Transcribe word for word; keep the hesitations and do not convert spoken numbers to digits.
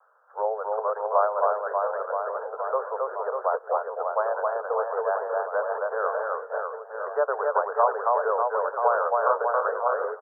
role in promoting violent extremism, the social media platform to plan and facilitate acts of domestic terrorism. Together with my colleagues, Bill will acquire a permanent